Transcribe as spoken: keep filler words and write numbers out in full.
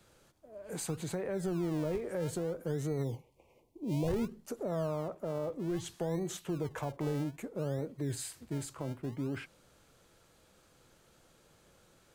so to say, as a relay, as a as a late uh, uh, response to the coupling, uh, this this contribution.